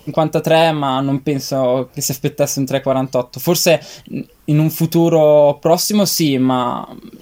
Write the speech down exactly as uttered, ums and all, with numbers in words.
cinquantatré, ma non penso che si aspettasse un tre quarantotto. Forse in un futuro prossimo sì, ma